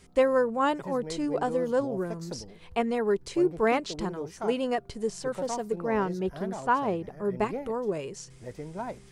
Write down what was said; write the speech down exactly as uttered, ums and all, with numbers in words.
There were one or two other little rooms, and there were two branch tunnels leading up to the surface of the ground, making side or back doorways.